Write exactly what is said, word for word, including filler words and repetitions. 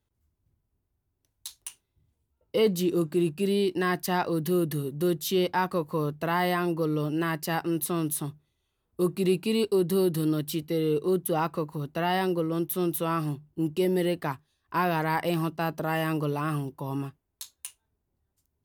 Eji okirikiri na-acha odo odo dochie akụkụ trayangụlụ na-acha ntụ ntụ. Okirikiri odo odo nọchitere otu akụkụ trayangụlụ ntụ ntụ ahụ, nke mere ka a ghara ịhụta trayangụlụ ahụ nke ọma.